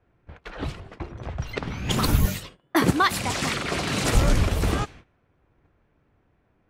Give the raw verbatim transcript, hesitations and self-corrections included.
Much better.